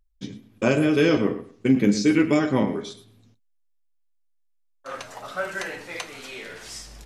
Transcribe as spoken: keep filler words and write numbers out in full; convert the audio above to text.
that has ever been considered by Congress. one hundred fifty years.